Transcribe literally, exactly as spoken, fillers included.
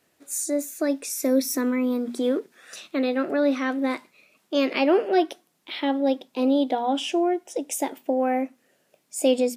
It's just like so summery and cute, and I don't really have that. And I don't like have like any doll shorts except for Sage's